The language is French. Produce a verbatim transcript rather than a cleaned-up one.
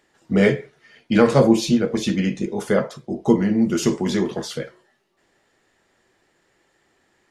Mais il entrave aussi la possibilité offerte aux communes de s'opposer au transfert.